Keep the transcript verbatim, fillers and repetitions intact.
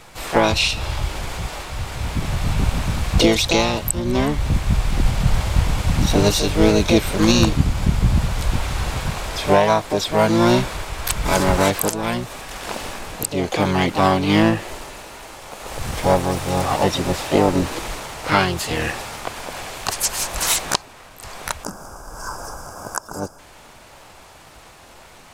fresh deer scat in there. So this is really good for me. It's right off this runway by my rifle line. The deer come right down here, travel the edge of this field and pines here.